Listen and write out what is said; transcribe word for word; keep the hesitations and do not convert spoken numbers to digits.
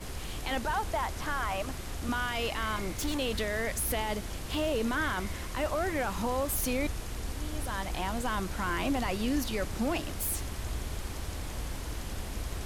And about that time, my um, teenager said, hey, Mom, I ordered a whole series on Amazon Prime and I used your points.